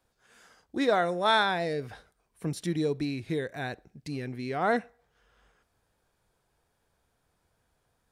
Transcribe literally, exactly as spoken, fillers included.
We are live from Studio B here at D N V R.